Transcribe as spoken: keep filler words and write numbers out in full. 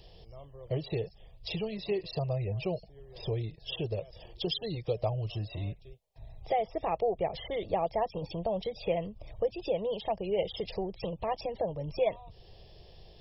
而且其中一些相当严重，所以是的，这是一个当务之急。在司法部表示要加紧行动之前，维基解密上个月释出近八千份文件。